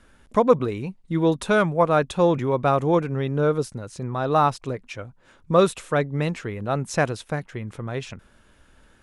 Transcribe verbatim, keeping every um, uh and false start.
Probably you will term what I told you about ordinary nervousness in my last lecture most fragmentary and unsatisfactory information.